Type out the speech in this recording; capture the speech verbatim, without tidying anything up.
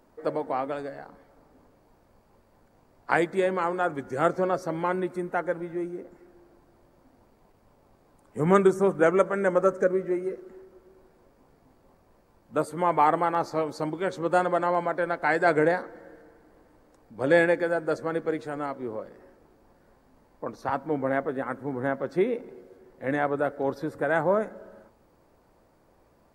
તબક્કો આગળ ગયા. આઈટીઆઈમાં આવનાર વિદ્યાર્થીઓના સન્માનની ચિંતા કરવી જોઈએ. હ્યુમન રિસોર્સ ડેવલપમેન્ટને મદદ કરવી જોઈએ. દસમા બારમાના સમકક્ષ બધાને બનાવવા માટેના કાયદા ઘડ્યા. ભલે એણે કદાચ દસમાની પરીક્ષા ના આપી હોય, પણ સાતમું ભણ્યા પછી આઠમું ભણ્યા પછી એણે આ બધા કોર્સીસ કર્યા હોય